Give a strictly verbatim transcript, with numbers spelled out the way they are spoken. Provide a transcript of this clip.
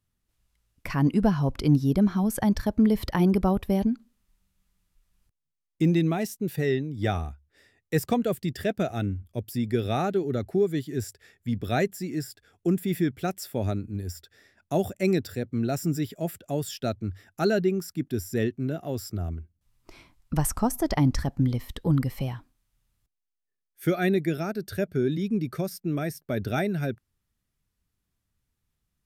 Kann überhaupt in jedem Haus ein Treppenlift eingebaut werden? In den meisten Fällen ja. Es kommt auf die Treppe an, ob sie gerade oder kurvig ist, wie breit sie ist und wie viel Platz vorhanden ist. Auch enge Treppen lassen sich oft ausstatten, allerdings gibt es seltene Ausnahmen. Was kostet ein Treppenlift ungefähr? Für eine gerade Treppe liegen die Kosten meist bei dreieinhalb